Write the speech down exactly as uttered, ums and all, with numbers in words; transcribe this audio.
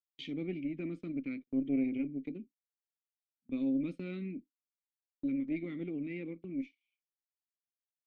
الشباب الجديدة مثلا بتاعت برضه الراب وكده، بقوا مثلا لما بييجوا يعملوا أغنية برضه مش